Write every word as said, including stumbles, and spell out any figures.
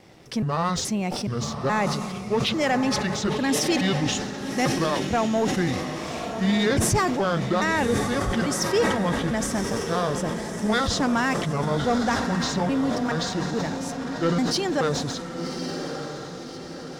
que nascem aqui na cidade, rotineiramente transferidos para uma outra. E esse aguardar o tempo que eles ficam aqui na Santa Casa, com essa máquina, nós vamos dar condição e muito mais segurança, garantindo essas